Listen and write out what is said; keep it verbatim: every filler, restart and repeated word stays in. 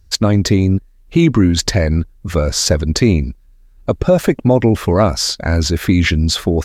nineteen, Hebrews ten, verse seventeen. A perfect model for us, as Ephesians four